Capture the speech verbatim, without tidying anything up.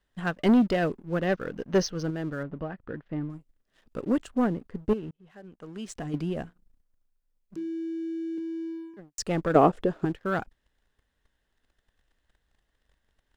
have any doubt whatever that this was a member of the blackbird family, but which one it could be he hadn't the least idea. Scampered off to hunt her up.